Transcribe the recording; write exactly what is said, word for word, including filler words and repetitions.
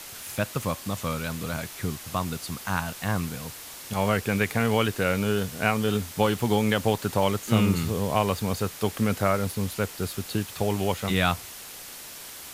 fett att få öppna för ändå det här kultbandet som är Anvil. Ja, verkligen. Det kan ju vara lite nu. Anvil var ju på gång där på åttiotalet sen, mm. så alla som har sett dokumentären som släpptes för typ tolv år sedan. Ja.